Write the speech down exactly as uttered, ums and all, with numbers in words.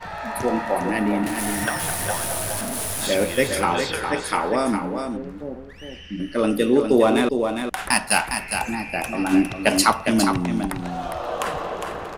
ช่วงก่อนหน้านี้นะแต่ได้ข่าวได้ข่าวว่าว่ามันกำลังจะรู้ตัวนะตัวนะอาจจะอาจจะน่าจะกำลังกระชับให้มันให้มัน